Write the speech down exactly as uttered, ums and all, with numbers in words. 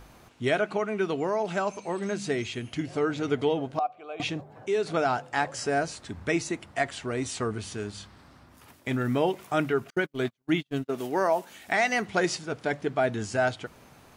Yet, according to the World Health Organization, two-thirds of the global population is without access to basic X-ray services. In remote, underprivileged regions of the world and in places affected by disaster,